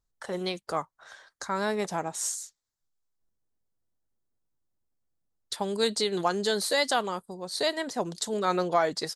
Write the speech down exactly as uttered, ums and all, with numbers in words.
그니까 강하게 자랐어. 정글짐 완전 쇠잖아. 그거 쇠 냄새 엄청 나는 거 알지?